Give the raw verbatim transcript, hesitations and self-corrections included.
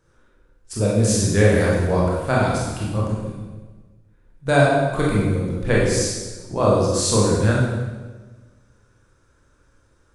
so that Missus Adair had to walk fast to keep up with him. That quickening of the pace was a sort of end.